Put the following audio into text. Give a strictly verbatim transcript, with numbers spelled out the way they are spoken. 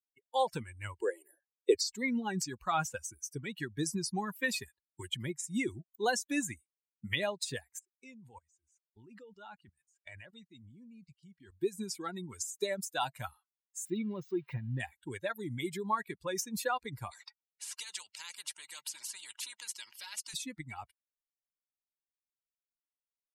The ultimate no-brainer. It streamlines your processes to make your business more efficient, which makes you less busy. Mail checks, invoices, legal documents, and everything you need to keep your business running with Stamps dot com. Seamlessly connect with every major marketplace and shopping cart. Schedule package pickups and see your cheapest and fastest shipping options.